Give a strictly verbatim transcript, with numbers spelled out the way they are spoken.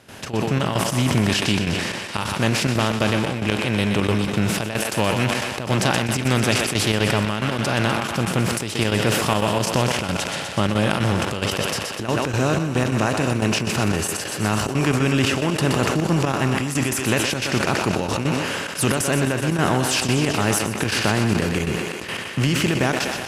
Toten auf sieben gestiegen. Acht Menschen waren bei dem Unglück in den Dolomiten verletzt worden, darunter ein siebenundsechzigjähriger Mann und eine achtundfünfzigjährige Frau aus Deutschland. Manuel Anhut berichtet. Laut Behörden werden weitere Menschen vermisst. Nach ungewöhnlich hohen Temperaturen war ein riesiges Gletscherstück abgebrochen, sodass eine Lawine aus Schnee, Eis und Gestein niederging. Wie viele Berg